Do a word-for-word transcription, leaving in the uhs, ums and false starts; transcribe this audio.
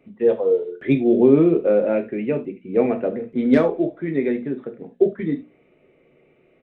critères euh, rigoureux euh, à accueillir des clients à table. Il n'y a aucune égalité de traitement, aucune.